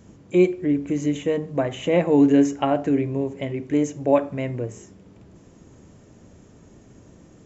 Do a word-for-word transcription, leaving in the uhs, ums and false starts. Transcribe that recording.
Eight requisitions by shareholders are to remove and replace board members.